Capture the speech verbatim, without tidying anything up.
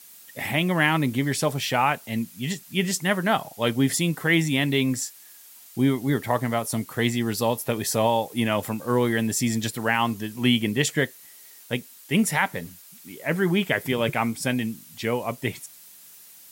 hang around and give yourself a shot, and you just you just never know. Like, we've seen crazy endings. We were, we were talking about some crazy results that we saw, you know, from earlier in the season, just around the league and district. Like, things happen every week. I feel like I'm sending Joe updates